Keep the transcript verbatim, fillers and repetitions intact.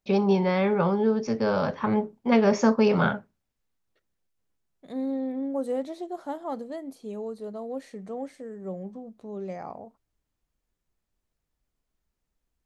觉得你能融入这个他们那个社会吗？嗯，我觉得这是一个很好的问题。我觉得我始终是融入不了。